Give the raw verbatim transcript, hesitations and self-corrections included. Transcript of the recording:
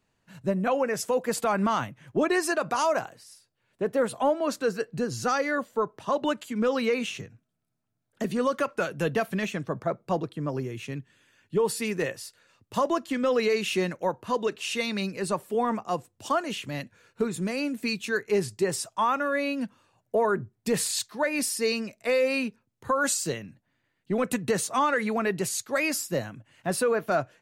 then no one is focused on mine. What is it about us that there's almost a desire for public humiliation? If you look up the, the definition for public humiliation, you'll see this. Public humiliation or public shaming is a form of punishment whose main feature is dishonoring or disgracing a person. You want to dishonor, you want to disgrace them. And so if a